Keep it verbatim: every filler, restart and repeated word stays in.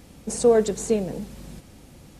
storage of semen.